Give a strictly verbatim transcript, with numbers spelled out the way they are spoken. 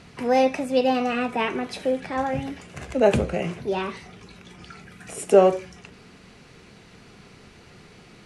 Blue because we didn't add that much food coloring. Well, that's okay. Yeah. Still